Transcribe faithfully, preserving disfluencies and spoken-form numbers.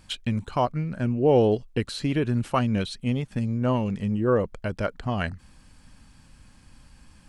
in cotton and wool exceeded in fineness anything known in Europe at that time.